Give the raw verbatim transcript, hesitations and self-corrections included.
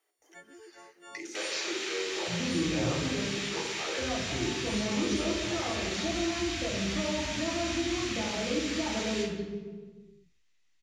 Die Wechselwirkung